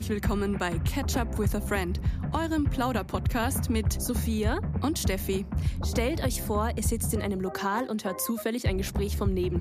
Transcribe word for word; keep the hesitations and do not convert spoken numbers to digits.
Willkommen bei Catch Up with a Friend, eurem Plauder-Podcast mit Sophia und Steffi. Stellt euch vor, ihr sitzt in einem Lokal und hört zufällig ein Gespräch vom Nebentisch.